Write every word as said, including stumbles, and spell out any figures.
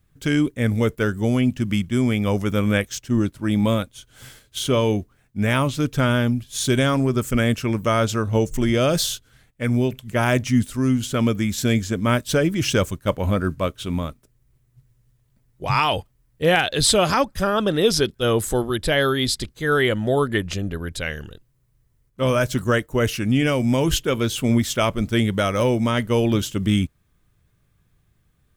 to and what they're going to be doing over the next two or three months. So now's the time. Sit down with a financial advisor, hopefully us, and we'll guide you through some of these things that might save yourself a couple hundred bucks a month. Wow. Yeah. So how common is it, though, for retirees to carry a mortgage into retirement? Oh, that's a great question. You know, most of us, when we stop and think about, oh, my goal is to be